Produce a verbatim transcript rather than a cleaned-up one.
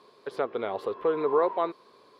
There's something else. Let's put in the rope on.